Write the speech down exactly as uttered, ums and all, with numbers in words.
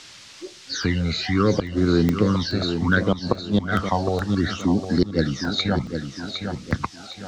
Se inició a partir de entonces una campaña a favor de su legalización.